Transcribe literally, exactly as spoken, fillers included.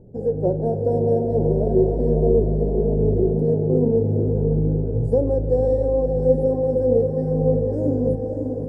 Sama tayo, sama